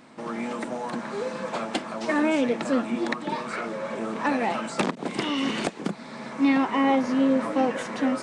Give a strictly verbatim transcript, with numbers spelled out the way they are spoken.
Uniform. Alright, so alright. Now, as you folks can